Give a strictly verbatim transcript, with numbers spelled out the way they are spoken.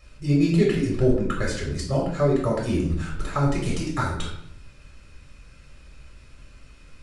The immediately important question is not how it got in, but how to get it out.